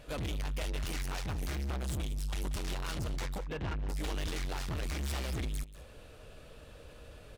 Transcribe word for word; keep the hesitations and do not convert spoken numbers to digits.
Me, I get the kids like that, food kind of sweets. Put up your hands and pick up the dance if you wanna live life on a huge salary.